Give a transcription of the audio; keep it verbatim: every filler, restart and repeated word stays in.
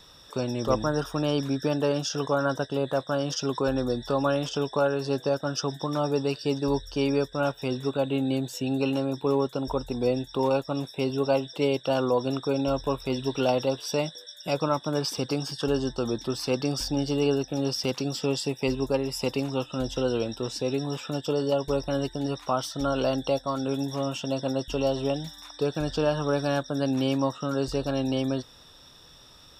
করে নেবেন। তো আপনাদের ফোনে এই ভিপিএনটা ইনস্টল করা না থাকলে এটা আপনারা ইনস্টল করে নেবেন। তো আমার ইনস্টল করা রয়েছে, তো এখন সম্পূর্ণভাবে দেখিয়ে দেবো কীভাবে আপনারা ফেসবুক আইডির নেম সিঙ্গেল নেমে পরিবর্তন করতে পারেন। তো এখন ফেসবুক আইডিতে এটা লগ ইন করে নেওয়ার পর ফেসবুক লাইট অ্যাপসে এখন আপনাদের সেটিংসে চলে যেতে হবে। তো সেটিংস নিচে দিকে দেখেন যে সেটিংস রয়েছে, ফেসবুক আইডির সেটিংস অপশনে চলে যাবেন। তো সেটিংস অপশনে চলে যাওয়ার পর এখানে দেখেন যে পার্সোনাল অ্যান্ড অ্যাকাউন্ট ইনফরমেশন এখানে চলে আসবেন। তো এখানে চলে আসার পর এখানে আপনাদের নেম অপশন রয়েছে, এখানে নেমের